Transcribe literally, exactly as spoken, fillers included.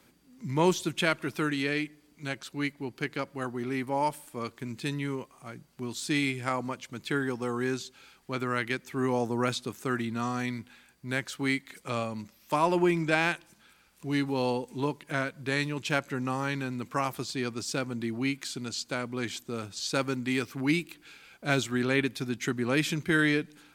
most of chapter thirty-eight. Next week we'll pick up where we leave off, uh, continue. I will see how much material there is, whether I get through all the rest of thirty-nine next week. Um, following that, we will look at Daniel chapter nine and the prophecy of the seventy weeks and establish the seventieth week as related to the tribulation period.